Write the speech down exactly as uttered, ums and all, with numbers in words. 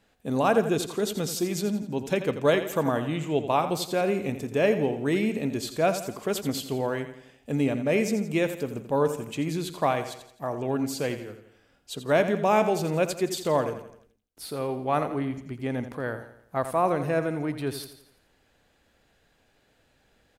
In light of this Christmas season, we'll take a break from our usual Bible study, and today we'll read and discuss the Christmas story and the amazing gift of the birth of Jesus Christ, our Lord and Savior. So grab your Bibles and let's get started. So why don't we begin in prayer? Our Father in heaven, we just